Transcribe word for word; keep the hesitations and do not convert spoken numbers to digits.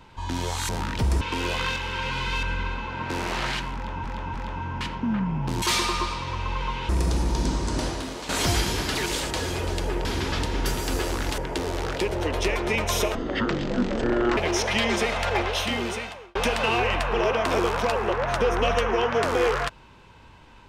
Projecting, excusing, accusing, denying. Well, I don't have a problem. There's nothing wrong with me.